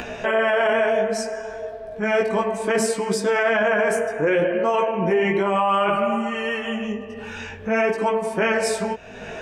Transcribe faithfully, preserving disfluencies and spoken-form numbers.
et confessus est, et non negavit, et confessus